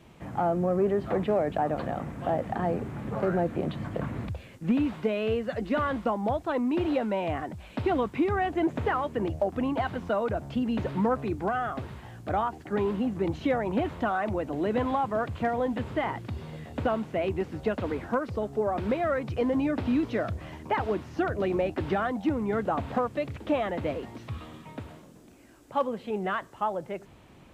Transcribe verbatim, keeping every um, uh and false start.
Uh, more readers for George, I don't know, but I, they might be interested. These days, John's the multimedia man. He'll appear as himself in the opening episode of T V's Murphy Brown. But off-screen, he's been sharing his time with live-in lover Carolyn Bessette. Some say this is just a rehearsal for a marriage in the near future. That would certainly make John Junior the perfect candidate. Publishing, not politics.